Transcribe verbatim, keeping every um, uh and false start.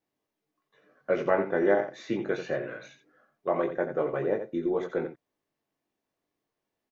Es van tallar cinc escenes, la meitat del ballet i dues cançons.